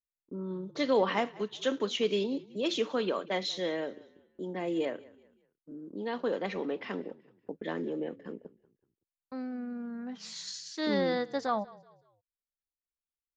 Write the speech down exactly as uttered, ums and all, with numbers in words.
嗯，这个我还不真不确定，也许会有，但是应该也，嗯，应该会有，但是我没看过，我不知道你有没有看过。嗯，是这嗯种